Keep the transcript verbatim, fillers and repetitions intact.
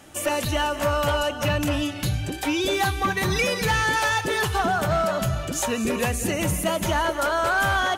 सजावो जनी पिया मोर लीलार हो, सिनुरा से सजावो